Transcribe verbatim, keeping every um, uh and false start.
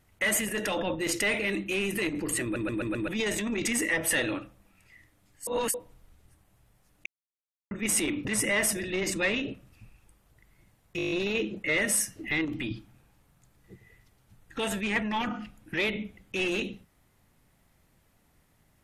S is the top of the stack and A is the input symbol. We assume it is epsilon. So we see this S will be by A, S and B. Because we have not read A,